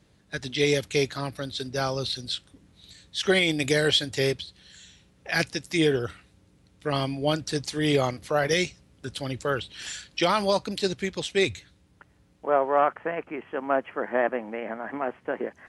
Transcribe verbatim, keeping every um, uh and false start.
at the J F K conference in Dallas and sc screen the Garrison tapes at the theater from one to three on Friday, the twenty-first. John, welcome to The People Speak. Well, Rock, thank you so much for having me, and I must tell you,